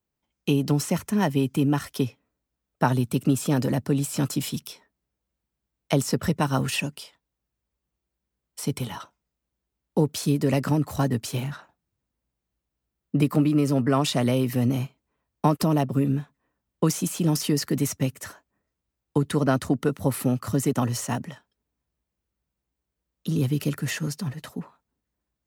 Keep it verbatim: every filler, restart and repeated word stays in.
et dont certains avaient été marqués par les techniciens de la police scientifique. Elle se prépara au choc. C'était là, au pied de la grande croix de pierre. Des combinaisons blanches allaient et venaient, hantant la brume, aussi silencieuse que des spectres, autour d'un trou peu profond creusé dans le sable. Il y avait quelque chose dans le trou.